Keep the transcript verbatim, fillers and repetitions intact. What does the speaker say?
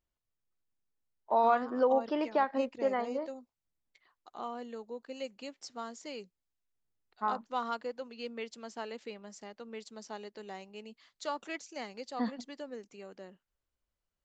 और हाँ, लोगों और के लिए क्या, क्या खरीद ठीक के रहेगा ये लाएंगे? तो। आ, लोगों के लिए गिफ्ट्स वहां से। अब हाँ। वहां के तो ये मिर्च मसाले फेमस है, तो मिर्च मसाले तो लाएंगे नहीं। चॉकलेट्स ले आएंगे, चॉकलेट्स भी तो मिलती है उधर।